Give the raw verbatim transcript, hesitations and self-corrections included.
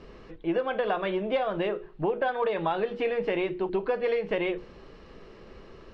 இது மட்டும் இல்லாம இந்தியா வந்து பூட்டானுடைய மகிழ்ச்சியிலும் சரி துக்கத்திலும் சரி